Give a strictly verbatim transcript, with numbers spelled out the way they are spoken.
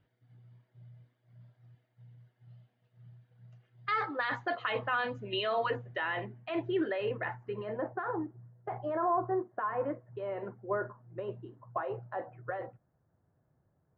At last the python's meal was done, and he lay resting in the sun. The animals inside his skin were making quite a dreadful